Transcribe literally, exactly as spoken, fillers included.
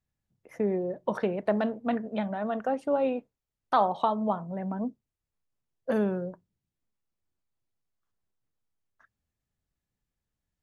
คือโอเคแต่มันมันอย่างน้อยมันก็ช่วยต่อความหวังเลยมั้งเออ